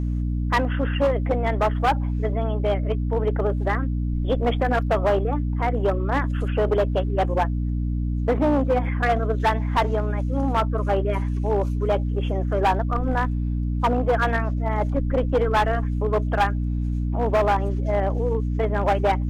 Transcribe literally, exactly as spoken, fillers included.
Һәм шушы көннән башлап безнең инде республикабызда җитмештән артык гаилә һәр елны шушы бүләккә ия була. Безнең инде районыбыздан һәр елны иң матур гаилә бу бүләк өчен сайланып алына. Һәм инде аның төп критерийлары булып тора. Ул бала, ул безнең гаилә